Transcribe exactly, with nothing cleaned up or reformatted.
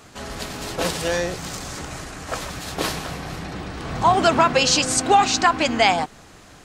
Okay. All the rubbish is squashed up in there.